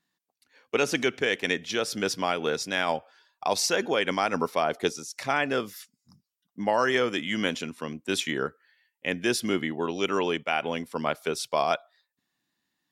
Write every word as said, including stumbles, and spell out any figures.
But that's a good pick, and it just missed my list. Now, I'll segue to my number five because it's kind of Mario that you mentioned from this year and this movie were literally battling for my fifth spot.